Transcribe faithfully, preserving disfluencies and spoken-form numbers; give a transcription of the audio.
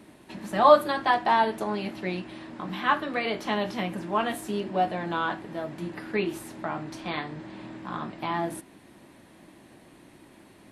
People say, oh, it's not that bad, it's only a three. Um, have them rate it ten out of ten because we want to see whether or not they'll decrease from ten um, as